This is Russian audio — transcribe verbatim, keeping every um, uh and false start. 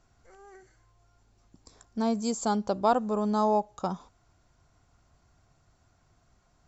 найди санта барбару на окко